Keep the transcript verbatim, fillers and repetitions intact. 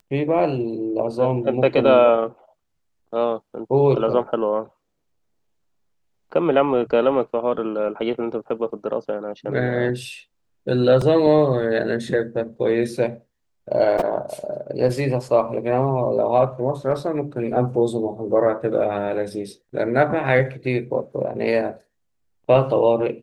في بقى العظام انت كده. ممكن. اه انت قول العظام كم. حلوة اه. كمل يا عم كلامك في حوار ال- الحاجات اللي انت بتحبها في الدراسة يعني عشان. ماشي. العظام اه يعني أنا شايفها كويسة. آه لذيذة صح، لكن أنا لو قعدت في مصر أصلا ممكن أنف وأذن وحنجرة تبقى لذيذة، لأنها فيها حاجات كتير برضه، يعني هي فيها طوارئ،